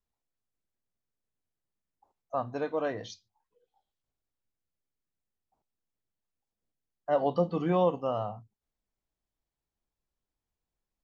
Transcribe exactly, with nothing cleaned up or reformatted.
Tamam, direkt oraya geçtim. He, o da duruyor orada.